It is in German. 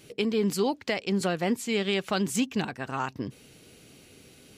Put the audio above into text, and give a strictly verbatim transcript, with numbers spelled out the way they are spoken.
in den Sog der Insolvenzserie von Signa geraten.